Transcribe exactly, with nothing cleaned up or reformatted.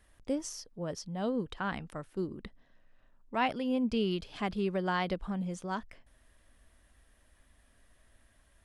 This was no time for food. Rightly indeed had he relied upon his luck.